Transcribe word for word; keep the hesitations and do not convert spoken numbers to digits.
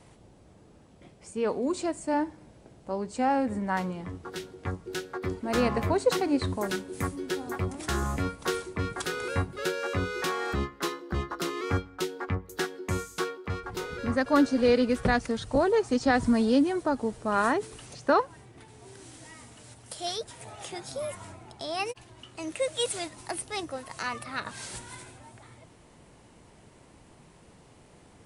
Все учатся, получают знания. Мария, ты хочешь ходить в школу? Мы закончили регистрацию в школе. Сейчас мы едем покупать. Что? Cake, cookies, and, and cookies with sprinkles on top.